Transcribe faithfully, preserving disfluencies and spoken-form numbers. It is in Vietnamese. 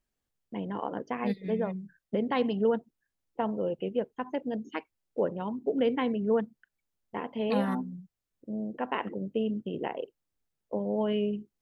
này nọ là trai ừ. thì bây giờ đến tay mình luôn. Xong rồi cái việc sắp xếp ngân sách của nhóm cũng đến tay mình luôn. Đã thế à. các bạn cùng team thì lại ôi